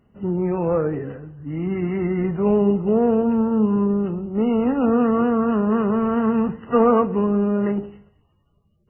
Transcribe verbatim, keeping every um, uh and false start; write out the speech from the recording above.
ويزيدهم من فضله